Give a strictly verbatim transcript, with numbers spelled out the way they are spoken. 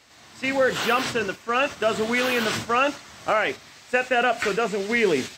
See where it jumps in the front, does a wheelie in the front? All right, set that up so it doesn't wheelie.